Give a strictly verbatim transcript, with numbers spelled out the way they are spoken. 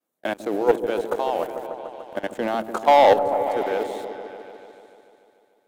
And it's the world's best calling. And if you're not called to this,